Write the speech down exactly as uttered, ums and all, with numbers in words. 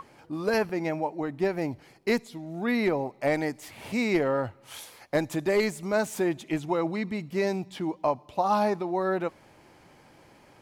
living and what we're giving, it's real and it's here. And today's message is where we begin to apply the word of